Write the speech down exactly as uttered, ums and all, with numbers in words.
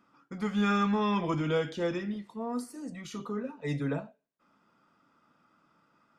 devient membre de l'Académie française du chocolat et de la